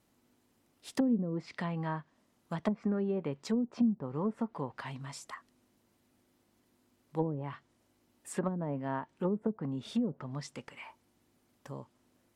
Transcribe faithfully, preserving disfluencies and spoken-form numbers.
一人の牛飼いが私の家で提灯とろうそくを買いました。坊や、すまないがろうそくに火を灯してくれ、と